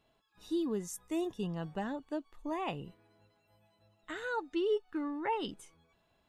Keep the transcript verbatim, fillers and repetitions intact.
He was thinking about the play. "I'll be great,"